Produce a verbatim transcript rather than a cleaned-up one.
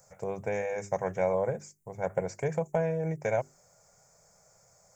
datos de desarrolladores. O sea, pero es que eso fue literal.